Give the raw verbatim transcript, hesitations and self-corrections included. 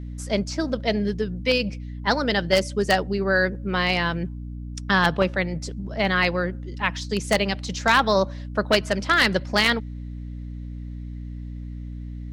until the, and the, the big element of this was that we were, my, um, uh, boyfriend and I were actually setting up to travel for quite some time. The plan